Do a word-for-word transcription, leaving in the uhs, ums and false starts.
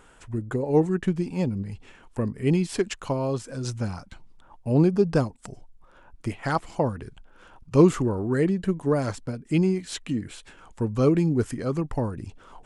would go over to the enemy from any such cause as that. Only the doubtful, the half-hearted, those who are ready to grasp at any excuse for voting with the other party,